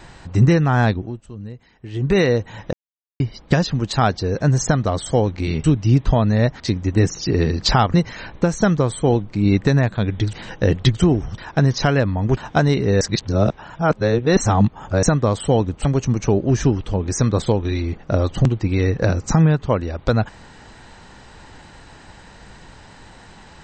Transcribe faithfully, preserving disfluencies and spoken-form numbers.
Dinde nayaga utsune rimbe Gashimbu charge and the Samda Sogi to Ditone, Chick did this Chabni, the Samda Sogi, Denaka Digdu, and the Chale Mangu, and the Vesam, Samda Sogi, Tanguchumucho, Ushu Togi, Samda Sogi, Tondu, Samia Tolia, Bena.